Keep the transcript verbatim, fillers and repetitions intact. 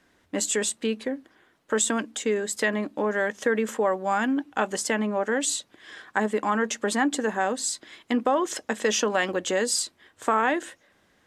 Mister Speaker, pursuant to Standing Order thirty-four one of the Standing Orders, I have the honor to present to the House, in both official languages, five